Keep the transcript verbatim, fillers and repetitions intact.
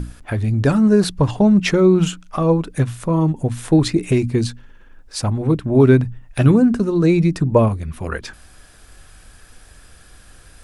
Having done this, Pahom chose out a farm of forty acres, some of it wooded, and went to the lady to bargain for it.